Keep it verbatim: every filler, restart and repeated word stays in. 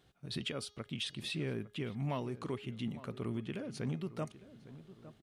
Сейчас практически все те малые крохи денег, которые выделяются, они идут там.